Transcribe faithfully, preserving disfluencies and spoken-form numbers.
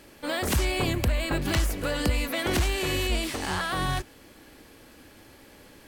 Let's see, baby, please believe in me. I